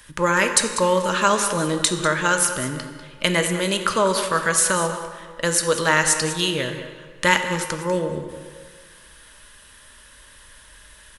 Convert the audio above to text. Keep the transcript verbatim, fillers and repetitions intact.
Bride took all the house linen to her husband, and as many clothes for herself as would last a year. That was the rule.